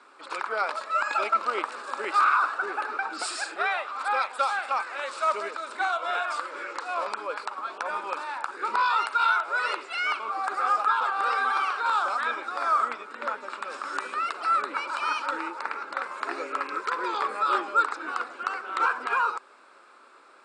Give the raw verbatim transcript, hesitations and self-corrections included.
Just look your eyes. So they can breathe. Breathe. Breathe. Hey! Stop, stop, stop. Hey, stop, breathe. Let's go, man. Calm the voice. Calm the voice. Come on, stop, breathe. Stop moving. Breathe. If you're not touching those. Breathe. Breathe. Breathe. Breathe. Breathe. Breathe. Breathe.